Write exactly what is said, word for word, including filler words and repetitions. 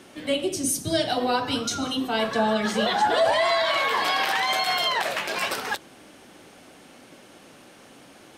They get to split a whopping twenty-five dollars each.